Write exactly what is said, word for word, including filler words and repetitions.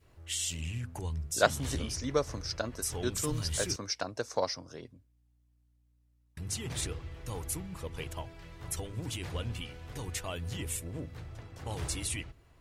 Lassen Sie uns lieber vom Stand des Irrtums als vom Stand der Forschung reden.